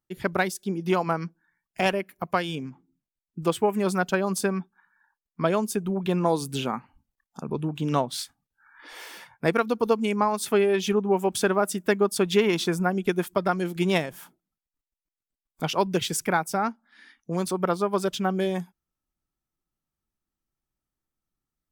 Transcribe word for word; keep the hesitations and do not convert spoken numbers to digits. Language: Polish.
hebrajskim idiomem erek apaim, dosłownie oznaczającym mający długie nozdrza albo długi nos. Najprawdopodobniej ma on swoje źródło w obserwacji tego, co dzieje się z nami, kiedy wpadamy w gniew. Nasz oddech się skraca, mówiąc obrazowo, zaczynamy